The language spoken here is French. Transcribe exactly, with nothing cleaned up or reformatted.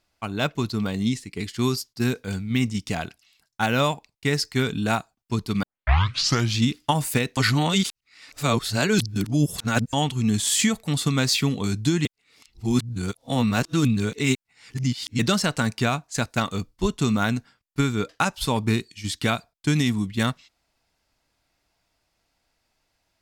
La potomanie, c'est quelque chose de euh, médical. Alors, qu'est-ce que la potomanie? Il s'agit en fait d'entendre une surconsommation euh, de lait en matone et et dans certains cas, certains euh, potomanes peuvent absorber jusqu'à, tenez-vous bien,